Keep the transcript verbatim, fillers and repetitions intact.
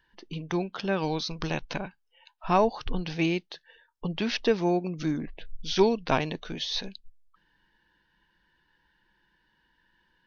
in dunkle Rosenblätter, haucht und weht und Düfte Wogen wühlt, so deine Küsse.